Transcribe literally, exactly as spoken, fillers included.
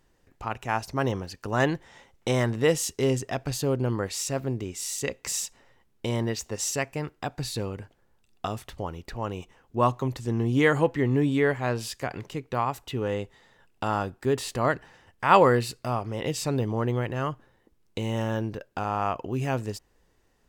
podcast. My name is Glenn, and this is episode number seventy-six, and it's the second episode of twenty twenty. Welcome to the new year. Hope your new year has gotten kicked off to a uh, good start. Ours, oh man, it's Sunday morning right now, and uh, we have this